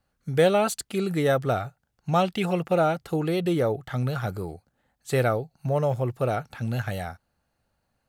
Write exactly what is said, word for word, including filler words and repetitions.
Ballast कील गैयाब्ला, माल्टिहलफोरा थौले दैयाव थांनो हागौ जेराव मन'हलफोरा थांनो हाया।